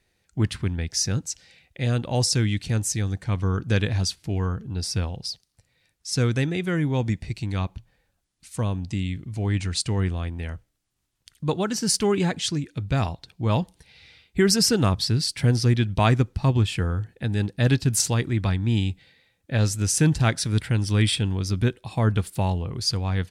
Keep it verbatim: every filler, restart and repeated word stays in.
which would make sense. And also you can see on the cover that it has four nacelles. So they may very well be picking up from the Voyager storyline there. But what is the story actually about? Well, here's a synopsis translated by the publisher and then edited slightly by me, as the syntax of the translation was a bit hard to follow, so I have